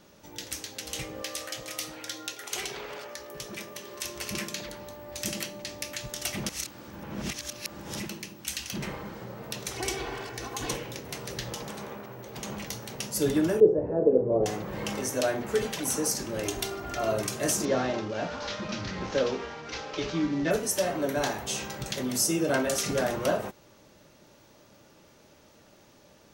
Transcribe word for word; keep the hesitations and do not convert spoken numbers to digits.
So you'll notice a habit of mine is that I'm pretty consistently uh, S D I-ing left. So if you notice that in the match and you see that I'm S D I-ing left,